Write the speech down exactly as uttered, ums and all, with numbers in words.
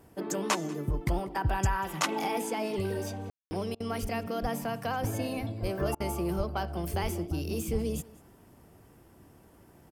outro mundo, vou contar pra NASA. Essa é a elite. Vou me mostrar a cor da sua calcinha. Ver você sem roupa, confesso que isso vicia.